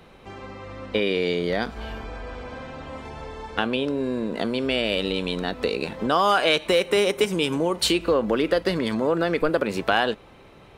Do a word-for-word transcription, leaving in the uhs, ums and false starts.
Ella. A mí, a mí me eliminaste. No, este, este, este es mi Smurf, chicos. Bolita, este es mi Smurf, no es mi cuenta principal.